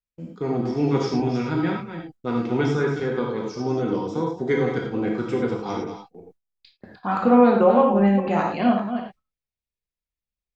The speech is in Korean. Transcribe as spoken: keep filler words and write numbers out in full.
그러면 누군가 주문을 하면 나는 도매 사이트에다가 주문을 넣어서 고객한테 보내 그쪽에서 바로 받고. 아, 그러면 너가 보내는 게 아니야?